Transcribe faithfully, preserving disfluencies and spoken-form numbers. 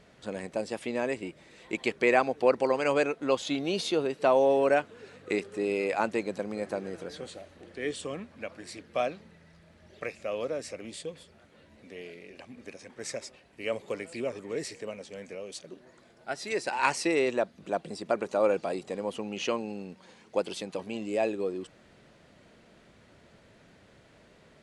En las instancias finales y, y que esperamos poder por lo menos ver los inicios de esta obra este, antes de que termine esta administración. O sea, ustedes son la principal prestadora de servicios de las, de las empresas, digamos, colectivas del Uruguay del Sistema Nacional Integrado de Salud. Así es, A C E es la, la principal prestadora del país. Tenemos un millón cuatrocientos mil y algo de usuarios.